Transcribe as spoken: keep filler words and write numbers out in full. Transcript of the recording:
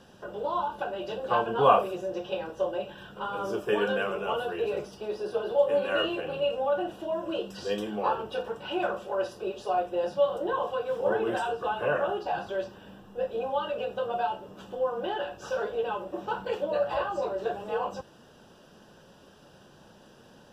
Bluff, and they didn't have enough reason to cancel me. Um, As if they didn't have enough reason. One of the excuses was, well, we need, we need more than four weeks they need more. Um, to prepare for a speech like this. Well, no, if what you're worried about is violent protesters, you want to give them about four minutes or, you know, four hours of announcement.